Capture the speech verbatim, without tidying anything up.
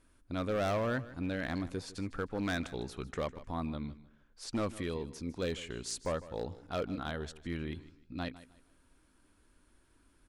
Another hour, and their amethyst and purple mantles would drop upon them. Snowfields and glaciers sparkle out in irised beauty. Night